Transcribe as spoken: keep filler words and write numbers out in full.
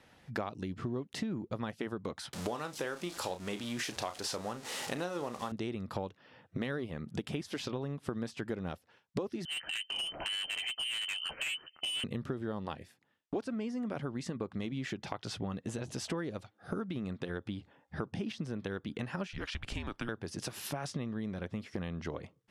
Gottlieb, who wrote two of my favorite books. One on therapy called Maybe You Should Talk to Someone, and another one on dating called Marry Him, The Case for Settling for Mister Good Enough. Both these improve your own life. What's amazing about her recent book, Maybe You Should Talk to Someone, is that it's a story of her being in therapy, her patients in therapy, and how she actually became a therapist. It's a fascinating read that I think you're going to enjoy.